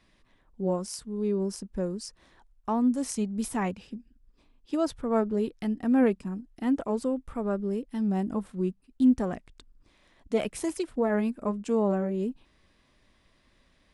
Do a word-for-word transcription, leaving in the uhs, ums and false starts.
was, we will suppose, on the seat beside him. He was probably an American and also probably a man of weak intellect. The excessive wearing of jewelry